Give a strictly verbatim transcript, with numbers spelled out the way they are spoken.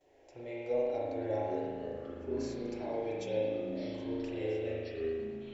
Temenggong Abdul Rahman Hu Tsu Tau Richard and Khoo Kay Hian